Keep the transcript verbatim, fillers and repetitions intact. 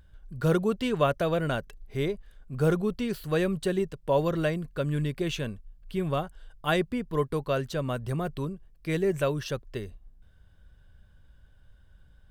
घरगुती वातावरणात हे घरगुती स्वयंचलित पॉवरलाइन कम्युनिकेशन किंवा आयपी प्रोटोकॉलच्या माध्यमातून केले जाऊ शकते.